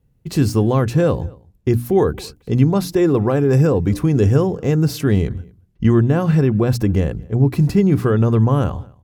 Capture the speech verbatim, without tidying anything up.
reaches the large hill. It forks, and you must stay to the right of the hill between the hill and the stream. You are now headed west again and will continue for another mile.